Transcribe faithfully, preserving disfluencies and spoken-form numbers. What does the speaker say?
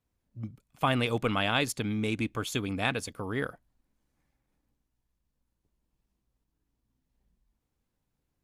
finally opened my eyes to maybe pursuing that as a career.